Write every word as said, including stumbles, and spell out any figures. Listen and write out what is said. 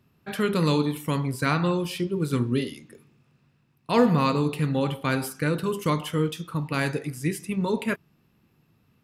Vector downloaded from XAML shipped with a rig. Our model can modify the skeletal structure to comply the existing mocap.